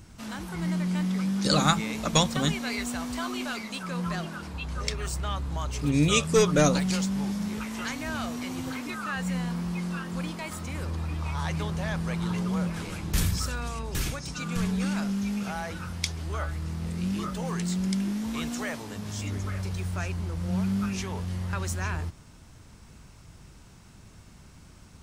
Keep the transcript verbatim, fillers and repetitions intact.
I'm from another country. Sei lá, tá bom também. Tell me about yourself. Tell me about Niko Bellic. There is not much. Niko Bellic. I just moved here. I know, and you live with your cousin. What do you guys do? I don't have regular work here. So, what did you do in Europe? I worked in tourism, in travel industry. Did you fight in the war? Sure. How was that?